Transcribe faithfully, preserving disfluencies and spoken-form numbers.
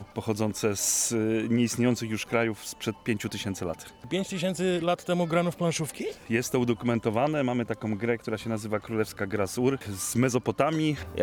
pochodzące z nieistniejących już krajów sprzed pięciu tysięcy lat. Pięć tysięcy lat temu grano w planszówki? Jest to udokumentowane. Mamy taką grę, która się nazywa Królewska Gra z Ur z Mezopotamii.